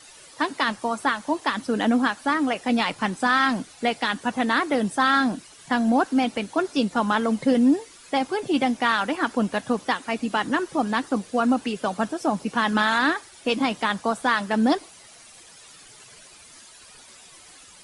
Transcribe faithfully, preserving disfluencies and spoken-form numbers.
ทั้งการก่อสร้างโครงการศูนย์อนุรักษ์ช้างและขยายพันธุ์ช้างและการพัฒนาเดินช้างทั้งหมดแม้นเป็นคนจีนเข้ามาลงทุนแต่พื้นที่ดังกล่าวได้รับผลกระทบจากภัยพิบัติน้ำท่วมหนักสมควรเมื่อปีสองพันสิบสองที่ผ่านมาเฮ็ดให้การก่อสร้างดำเนิน